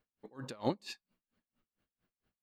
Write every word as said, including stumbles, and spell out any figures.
or don't.